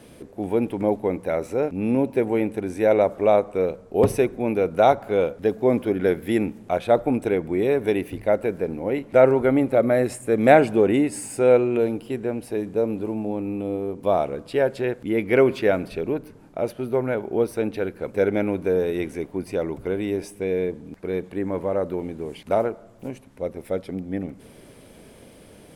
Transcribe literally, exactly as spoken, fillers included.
Cuvântul meu contează, nu te voi întârzia la plată o secundă dacă deconturile vin așa cum trebuie, verificate de noi, dar rugămintea mea este, mi-aș dori să-l închidem, să-i dăm drumul în vară, ceea ce e greu ce am cerut. A spus, domnule, o să încercăm. Termenul de execuție a lucrării este spre primăvara două mii douăzeci, dar, nu știu, poate facem minuni.